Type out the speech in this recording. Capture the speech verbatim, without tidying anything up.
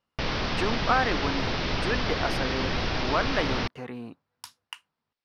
Jumɓare woni julde Asaweere walla yontere.